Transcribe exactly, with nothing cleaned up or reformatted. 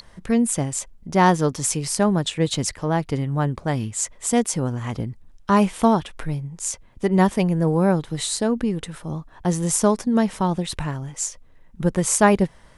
The princess, dazzled to see so much riches collected in one place, said to Aladdin, "I thought, Prince, that nothing in the world was so beautiful as the Sultan my father's palace, but the sight of